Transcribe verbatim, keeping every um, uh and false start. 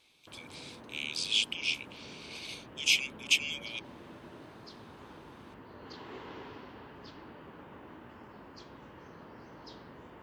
У нас здесь тоже очень, очень много.